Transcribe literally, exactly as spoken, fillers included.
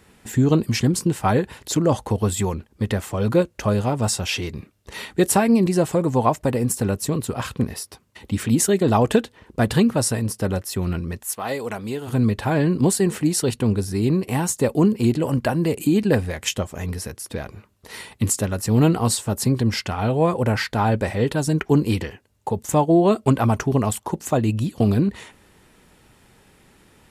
führen im schlimmsten Fall zu Lochkorrosion mit der Folge teurer Wasserschäden. Wir zeigen in dieser Folge, worauf bei der Installation zu achten ist. Die Fließregel lautet, bei Trinkwasserinstallationen mit zwei oder mehreren Metallen muss in Fließrichtung gesehen erst der unedle und dann der edle Werkstoff eingesetzt werden. Installationen aus verzinktem Stahlrohr oder Stahlbehälter sind unedel. Kupferrohre und Armaturen aus Kupferlegierungen